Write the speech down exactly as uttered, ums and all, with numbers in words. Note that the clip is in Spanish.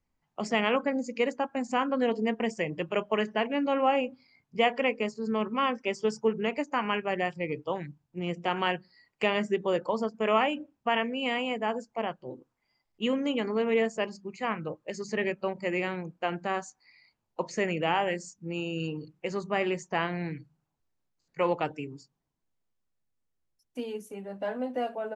O sea, en algo que él ni siquiera está pensando ni lo tiene presente, pero por estar viéndolo ahí, ya cree que eso es normal, que eso es cool. No es que está mal bailar reggaetón, ni está mal que hagan ese tipo de cosas, pero hay, para mí hay edades para todo. Y un niño no debería estar escuchando esos reggaetón que digan tantas obscenidades, ni esos bailes tan provocativos. Sí, sí, totalmente de acuerdo